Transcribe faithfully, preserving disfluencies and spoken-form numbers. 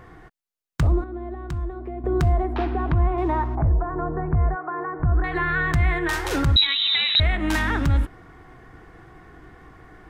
Tómame la mano que tú eres cosa buena. El pano te quiero balar sobre la arena. No te arena, no.